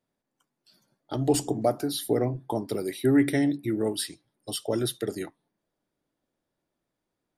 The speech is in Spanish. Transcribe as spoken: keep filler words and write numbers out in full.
Ambos combates fueron contra The Hurricane y Rosey, los cuales perdió.